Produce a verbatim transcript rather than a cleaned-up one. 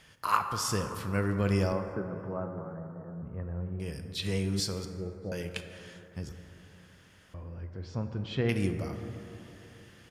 opposite from everybody else in the bloodline. And, you know, you get Jey Uso's like, oh, like there's something shady about it.